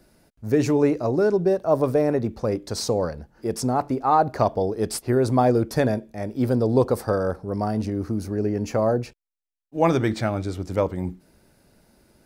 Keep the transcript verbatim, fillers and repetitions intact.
Visually, a little bit of a vanity plate to Soren. It's not The Odd Couple, it's here is my lieutenant, and even the look of her reminds you who's really in charge. One of the big challenges with developing